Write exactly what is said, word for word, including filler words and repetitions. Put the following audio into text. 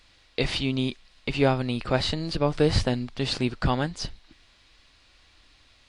if you need, if you have any questions about this, then just leave a comment.